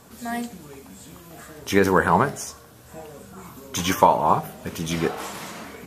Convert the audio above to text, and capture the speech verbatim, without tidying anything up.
Nine. Did you guys wear helmets? Did you fall off? Like, did you get...